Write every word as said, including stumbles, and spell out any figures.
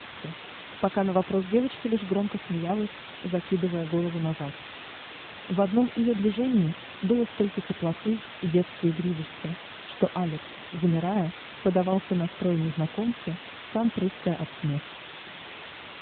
пока на вопрос девочки лишь громко смеялась, закидывая голову назад. В одном ее движении было столько теплоты и детской игривости, что Алекс, замирая, подавался на строй незнакомца, сам прыская от смеха.